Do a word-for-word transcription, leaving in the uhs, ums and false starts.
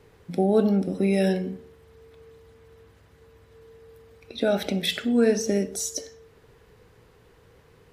Boden berühren, wie du auf dem Stuhl sitzt.